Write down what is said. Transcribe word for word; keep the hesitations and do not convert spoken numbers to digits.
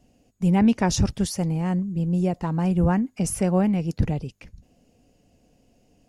Dinamika sortu zenean bi mila hamairuan ez zegoen egiturarik.